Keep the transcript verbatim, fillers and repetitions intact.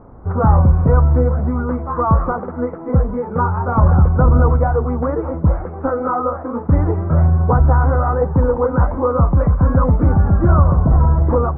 Cloud, F in for you leapfrog, try to slick shit and get knocked out. Let them know we got it, we with it. Turning all up through the city. Watch out, I heard all they feeling when I pull up, flexing no bitches. Pull up.